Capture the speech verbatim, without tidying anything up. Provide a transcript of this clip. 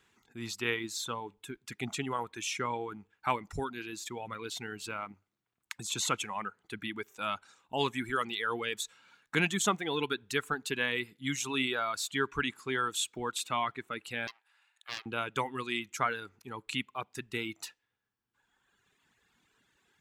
these days. So to, to continue on with this show and how important it is to all my listeners, um, it's just such an honor to be with uh, all of you here on the airwaves. Going to do something a little bit different today. Usually uh, steer pretty clear of sports talk if I can, and uh, don't really try to, you know, keep up to date